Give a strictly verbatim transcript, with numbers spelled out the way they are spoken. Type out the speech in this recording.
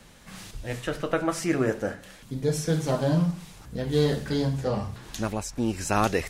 A jak často tak masírujete? I deset za den, jak je klientela. Na vlastních zádech